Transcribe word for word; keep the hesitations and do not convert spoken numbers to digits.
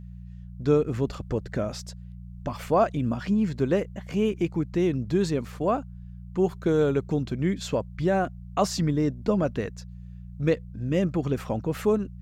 de votre podcast. Parfois, il m'arrive de les réécouter une deuxième fois pour que le contenu soit bien assimilé dans ma tête. Mais même pour les francophones,